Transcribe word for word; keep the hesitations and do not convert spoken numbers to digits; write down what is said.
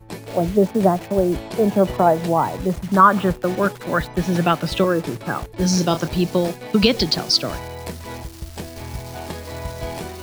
Like, this is actually enterprise-wide. This is not just the workforce. This is about the stories we tell. This is about the people who get to tell stories.